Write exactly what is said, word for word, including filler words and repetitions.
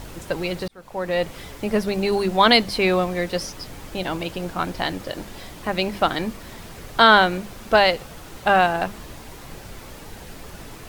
that we had just recorded because we knew we wanted to, and we were just, you know, making content and having fun. Um, but uh,